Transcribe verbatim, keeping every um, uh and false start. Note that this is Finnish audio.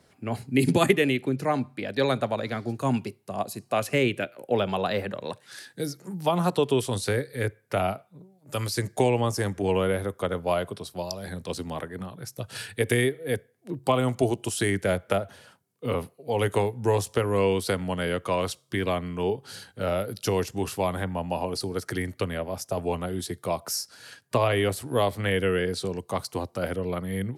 no niin Bidenia kuin Trumpia, että jollain tavalla ikään kuin kampittaa sitten taas heitä olemalla ehdolla. Vanha totuus on se, että tämmöisen kolmansien puolueiden ehdokkaiden vaikutus vaaleihin on tosi marginaalista. Et ei, et paljon puhuttu siitä, että ö, oliko Ross Perot semmoinen, joka olisi pilannut ö, George Bush vanhemman mahdollisuudet Clintonia vastaan vuonna yhdeksänkymmentäkaksi. Tai jos Ralph Nader ei olisi ollut kaksituhatta ehdolla, niin